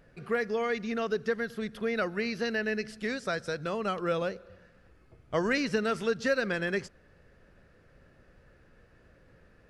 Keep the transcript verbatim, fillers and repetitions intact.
Greg Laurie, do you know the difference between a reason and an excuse? I said, no, not really. A reason is legitimate. An ex